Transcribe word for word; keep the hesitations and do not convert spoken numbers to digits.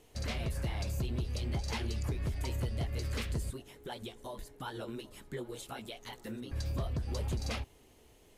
Dance, dance, see me in the alley creek. Taste of that fish crystal sweet. Flying orbs, follow me. Bluish fire after me. Fuck what you fuck.